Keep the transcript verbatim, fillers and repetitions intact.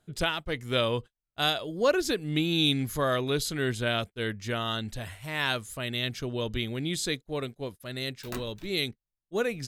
topic, though. Uh, what does it mean for our listeners out there, John, to have financial well-being? When you say, quote-unquote, financial well-being, what exactly